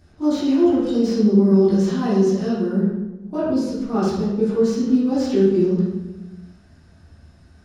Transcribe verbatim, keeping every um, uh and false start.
While she held her place in the world as high as ever, what was the prospect before Sydney Westerfield?